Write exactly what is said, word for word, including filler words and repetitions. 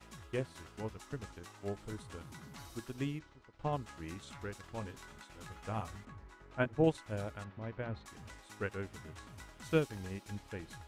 Yes, it was a primitive four-poster, with the leaves of the palm trees spread upon it instead of down, and horsehair and my basket spread over this, serving me in place